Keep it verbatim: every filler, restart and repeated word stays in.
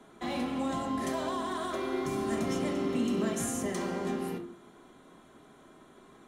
I'm welcome, I can be myself.